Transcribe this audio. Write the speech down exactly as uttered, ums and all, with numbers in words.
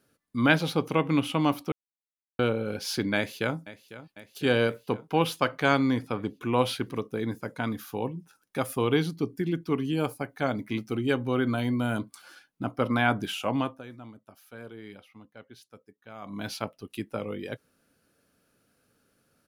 μέσα στο ανθρώπινο σώμα αυτό ε, συνέχεια και το πώς θα κάνει, θα διπλώσει η πρωτεΐνη, θα κάνει fold, καθορίζει το τι λειτουργία θα κάνει. Και η λειτουργία μπορεί να είναι να περνάει αντισώματα ή να μεταφέρει, ας πούμε, κάποια συστατικά μέσα από το κύτταρο ή έξω.